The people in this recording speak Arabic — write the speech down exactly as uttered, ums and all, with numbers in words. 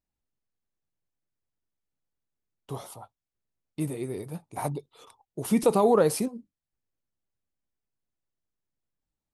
تحفه. ايه ده ايه ده ايه ده لحد. وفي تطور يا ياسين.